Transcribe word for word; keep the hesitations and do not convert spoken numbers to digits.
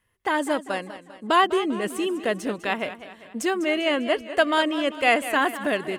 تازہ پن باد نسیم کا جھونکا ہے جو میرے اندر طمانینت کا احساس بھر دیتا ہے۔